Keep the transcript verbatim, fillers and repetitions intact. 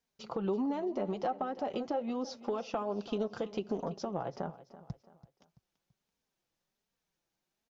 Kolumnen der Mitarbeiter, Interviews, Vorschauen, Kinokritiken und so weiter.